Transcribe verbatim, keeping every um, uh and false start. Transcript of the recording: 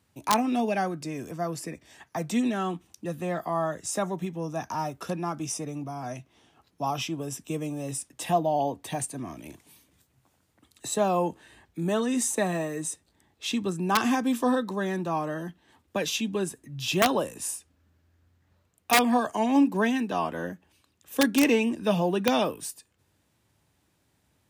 I don't know what I would do if I was sitting. I do know that there are several people that I could not be sitting by while she was giving this tell-all testimony. So Millie says she was not happy for her granddaughter, but she was jealous of her own granddaughter for getting the Holy Ghost.